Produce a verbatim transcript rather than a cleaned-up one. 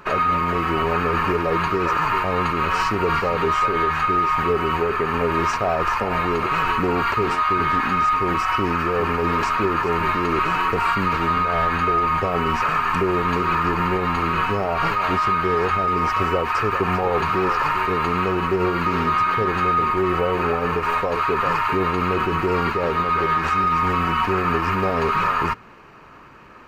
Ugly nigga wanna get like this. I don't give a shit about a short bitch. Better recognize how I come with it. Little Pittsburgh, the East Coast kid, y'all know you still gon' get it. Confusion now, little dummies. Little nigga, your memory gone. With some little honeys, cause I took them all, bitch. There was no little leads. Put them in the grave, I wanted to fuck them. Every nigga damn got another disease in the game is nothing.